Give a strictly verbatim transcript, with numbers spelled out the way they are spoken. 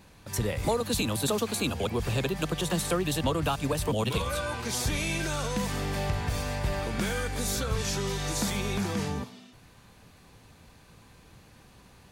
today. Moto Casino is a social casino. Void where prohibited. No purchase necessary. Visit moto dot U S for more details. Moto Casino, America's social casino.